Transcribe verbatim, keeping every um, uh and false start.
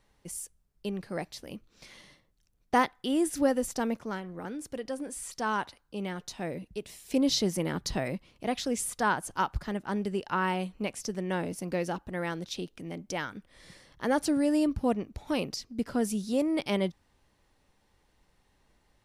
this incorrectly. That is where the stomach line runs, but it doesn't start in our toe. It finishes in our toe. It actually starts up kind of under the eye next to the nose and goes up and around the cheek and then down. And that's a really important point because yin energy